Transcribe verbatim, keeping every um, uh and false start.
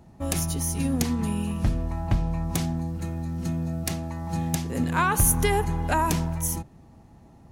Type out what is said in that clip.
It's just you and me. Then I step back.